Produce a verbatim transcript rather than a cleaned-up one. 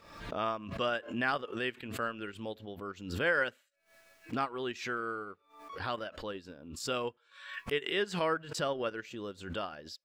Um, but now that they've confirmed there's multiple versions of Aerith, not really sure how that plays in. So it is hard to tell whether she lives or dies.